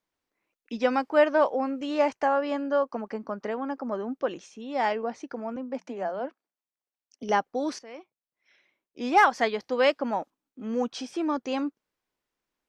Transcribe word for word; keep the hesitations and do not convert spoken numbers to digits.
Y yo me acuerdo, un día estaba viendo, como que encontré una como de un policía, algo así, como un investigador, y la puse, y ya, o sea, yo estuve como muchísimo tiempo